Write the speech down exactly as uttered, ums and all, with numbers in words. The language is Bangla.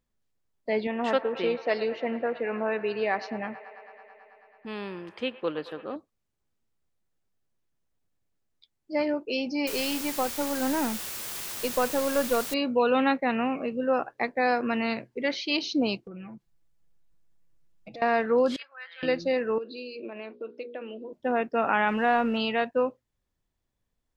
তাই জন্য হয়তো সত্যি। সেই সলিউশনটাও সেরকম ভাবে বেরিয়ে আসে না। হুম, ঠিক বলেছো গো। যাই হোক, এই যে এই যে কথাগুলো না, এই কথাগুলো যতই বলো না কেন, এগুলো একটা মানে এটা শেষ নেই কোনো। এটা রোজই হয়ে সেটাই। চলেছে, রোজই, মানে প্রত্যেকটা মুহূর্তে হয়তো। আর আমরা মেয়েরা তো